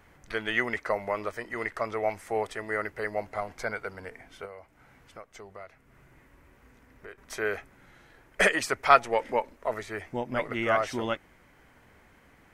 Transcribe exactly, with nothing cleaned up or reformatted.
than the Unicon ones. I think Unicons are one forty and we're only paying one pound ten at the minute, so it's not too bad. But uh, it's the pads what, what obviously what make the, the actual like